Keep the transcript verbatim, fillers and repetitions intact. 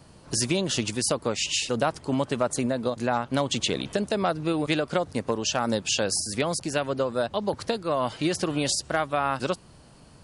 zwiększyć wysokość dodatku motywacyjnego dla nauczycieli. Ten temat był wielokrotnie poruszany przez związki zawodowe. Obok tego jest również sprawa wzrostu